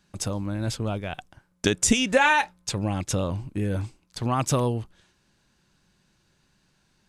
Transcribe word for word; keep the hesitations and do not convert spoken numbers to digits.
Toronto, man. That's who I got. The T-Dot? Toronto, yeah. Toronto.